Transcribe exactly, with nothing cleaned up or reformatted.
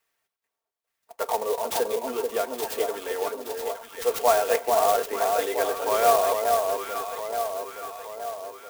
der kommer noget omsætning ud af de aktiviteter, vi laver, så tror jeg rigtig meget, at det her ligger lidt højere op.